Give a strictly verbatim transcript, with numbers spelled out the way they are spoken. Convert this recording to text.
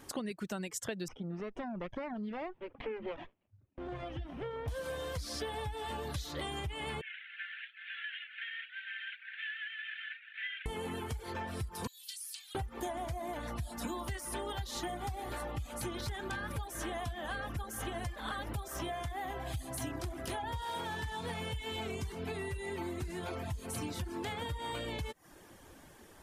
Est-ce qu'on écoute un extrait de ce qui nous attend? D'accord, on y va? Avec plaisir. Moi je veux chercher. Trouver sous la chair, si j'aime arc-en-ciel, arc-en-ciel, arc-en-ciel, si mon cœur est pur, si je m'aime.